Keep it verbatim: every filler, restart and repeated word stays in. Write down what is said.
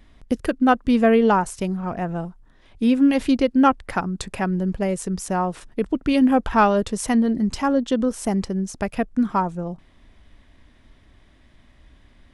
It could not be very lasting, however. Even if he did not come to Camden Place himself, it would be in her power to send an intelligible sentence by Captain Harville.